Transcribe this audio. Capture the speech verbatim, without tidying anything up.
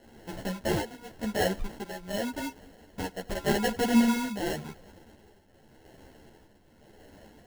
Essa cidade se apresenta a propaganda por unanimidade.